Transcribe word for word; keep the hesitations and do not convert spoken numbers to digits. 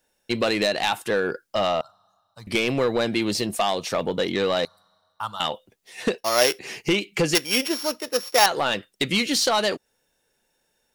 anybody that after uh, a game where Wemby was in foul trouble that you're like, I'm out. All right? He because if you just looked at the stat line, if you just saw that